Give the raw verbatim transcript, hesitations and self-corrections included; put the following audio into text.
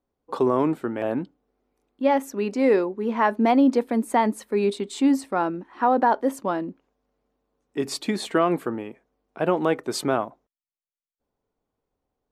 cologne for men? Yes, we do. We have many different scents for you to choose from. How about this one? It's too strong for me. I don't like the smell.